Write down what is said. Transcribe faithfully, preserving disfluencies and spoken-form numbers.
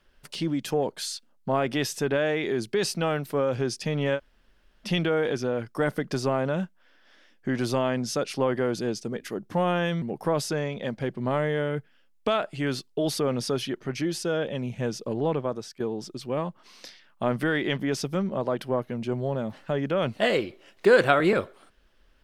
Kiwi Talks. My guest today is best known for his tenure Nintendo as a graphic designer who designed such logos as the Metroid Prime, Animal Crossing, and Paper Mario. But he is also an associate producer, and he has a lot of other skills as well. I'm very envious of him. I'd like to welcome Jim Wornow. How are you doing? Hey, good. How are you?